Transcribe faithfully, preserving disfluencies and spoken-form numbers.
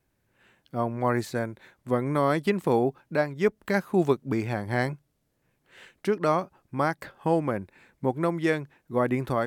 Ông Morrison vẫn nói chính phủ đang giúp các khu vực bị hạn hán. Trước đó, Mark Holman, một nông dân, gọi điện thoại